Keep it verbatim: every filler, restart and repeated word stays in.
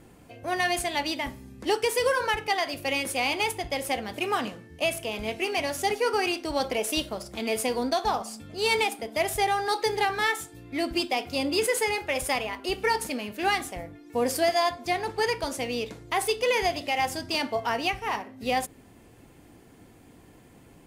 una vez en la vida. Lo que seguro marca la diferencia en este tercer matrimonio es que en el primero Sergio Goyri tuvo tres hijos, en el segundo dos, y en este tercero no tendrá más. Lupita, quien dice ser empresaria y próxima influencer, por su edad ya no puede concebir, así que le dedicará su tiempo a viajar y a